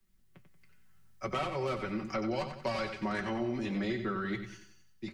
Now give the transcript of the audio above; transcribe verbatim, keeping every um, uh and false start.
About eleven, I walked by to my home in Maybury